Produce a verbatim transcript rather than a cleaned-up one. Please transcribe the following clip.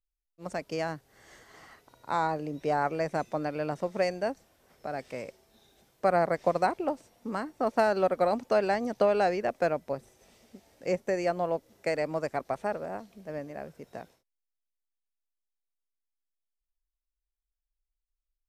Vamos aquí a, a limpiarles, a ponerles las ofrendas para que, para recordarlos más. O sea, lo recordamos todo el año, toda la vida, pero pues este día no lo queremos dejar pasar, ¿verdad? De venir a visitar.